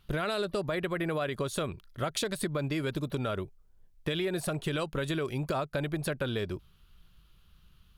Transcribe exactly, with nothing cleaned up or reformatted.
ప్రాణాలతో బయటపడిన వారి కోసం రక్షక సిబ్బంది వెతుకుతున్నారు. తెలియని సంఖ్యలో ప్రజలు ఇంకా కనిపించటల్లేదు.